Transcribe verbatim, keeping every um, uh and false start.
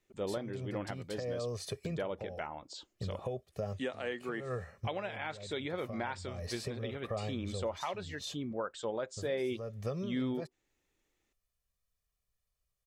the lenders, we don't have a business, to a delicate balance. So, hope that yeah, I agree. I want to ask, so you have a massive business, you have a team. So how does your team work? So let's say you...